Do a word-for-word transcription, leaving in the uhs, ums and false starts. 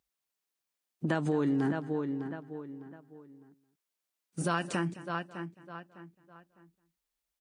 Довольно, довольно, довольно, довольно. Zaten, zaten, zaten, zaten.